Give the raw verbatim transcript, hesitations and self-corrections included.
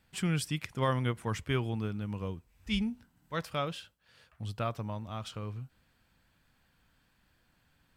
Journalistiek, de warming-up voor speelronde nummer tien. Bart Vrouws, onze dataman, aangeschoven.